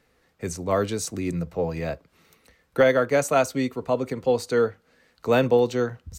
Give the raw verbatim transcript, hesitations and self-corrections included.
his largest lead in the poll yet. Greg, our guest last week, Republican pollster Glenn Bolger,